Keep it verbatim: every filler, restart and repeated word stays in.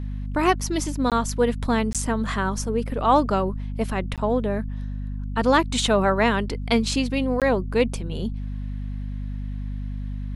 Perhaps Missus Moss would have planned somehow so we could all go if I'd told her. I'd like to show her around, and she's been real good to me.